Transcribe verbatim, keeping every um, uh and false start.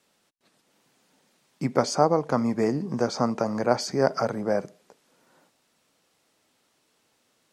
Hi passava el camí vell de Santa Engràcia a Rivert.